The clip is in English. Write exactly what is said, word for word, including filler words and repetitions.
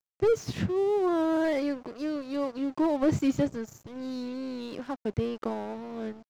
That's true what you you you you go overseas just to sleep half a day gone